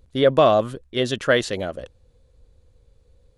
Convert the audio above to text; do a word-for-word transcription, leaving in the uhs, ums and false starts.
The above is a tracing of it.